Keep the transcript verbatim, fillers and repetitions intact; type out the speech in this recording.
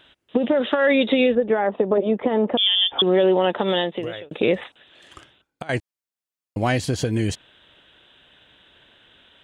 We prefer you to use the drive-thru, but you can come. We really want to come in and see right. the showcase. All right. Why is this a news?